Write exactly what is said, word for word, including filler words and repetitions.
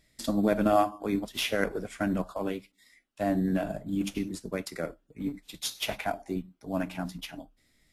on the webinar or you want to share it with a friend or colleague, then uh, YouTube is the way to go. You just check out the, the One Accounting channel.